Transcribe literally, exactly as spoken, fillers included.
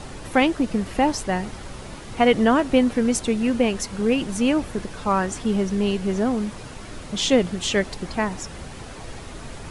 frankly confess that, had it not been for Mister Ewbank's great zeal for the cause he has made his own, I should have shirked the task.